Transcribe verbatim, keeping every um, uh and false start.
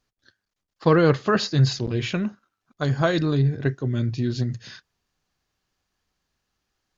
For your first installation, I highly recommend using